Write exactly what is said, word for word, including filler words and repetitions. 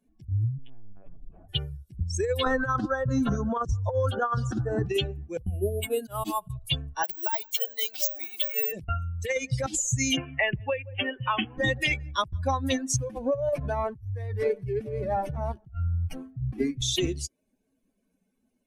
Say when I'm ready, you must hold on steady. We're moving up at lightning speed, yeah. Take a seat and wait till I'm ready. I'm coming, so hold on steady, yeah. Big shapes.